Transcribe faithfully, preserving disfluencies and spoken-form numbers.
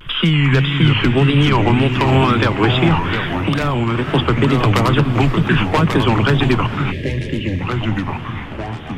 L'abscisse Gondigny en remontant vers Bressuire, où là on avait constaté des températures beaucoup plus froides que sur le reste du débat.